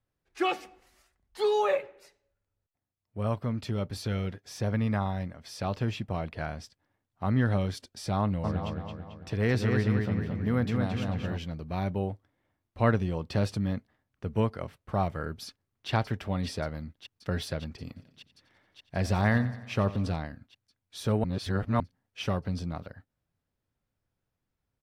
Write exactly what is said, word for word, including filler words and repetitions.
Just do it! Welcome to episode seventy-nine of Saltoshi Podcast. I'm your host, Sal Norwich. Today is a reading from the New International Version of the Bible, part of the Old Testament, the book of Proverbs, chapter twenty-seven, verse seventeen. As iron sharpens iron, so one sharpens another.